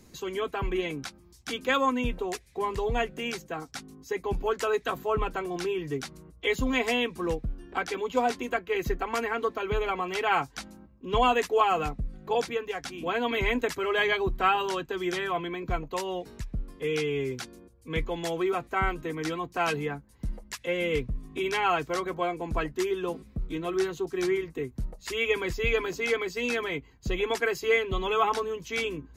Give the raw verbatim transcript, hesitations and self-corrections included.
soñó también. Y qué bonito cuando un artista se comporta de esta forma tan humilde. Es un ejemplo a que muchos artistas que se están manejando tal vez de la manera no adecuada, copien de aquí. Bueno, mi gente, espero les haya gustado este video. A mí me encantó. Eh, me conmoví bastante, me dio nostalgia. Eh, y nada, espero que puedan compartirlo. Y no olviden suscribirte. Sígueme, sígueme, sígueme, sígueme. Seguimos creciendo, no le bajamos ni un chin.